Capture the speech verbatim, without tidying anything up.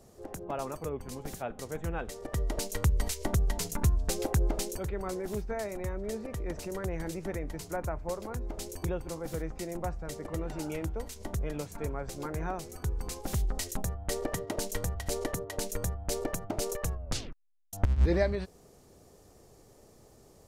para una producción musical profesional. Lo que más me gusta de N A Music es que manejan diferentes plataformas y los profesores tienen bastante conocimiento en los temas manejados. N A Music